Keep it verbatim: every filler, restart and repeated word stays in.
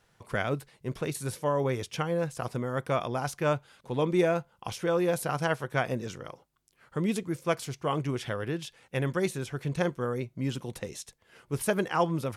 crowds in places as far away as China, South America, Alaska, Colombia, Australia, South Africa, and Israel. Her music reflects her strong Jewish heritage and embraces her contemporary musical taste. With seven albums of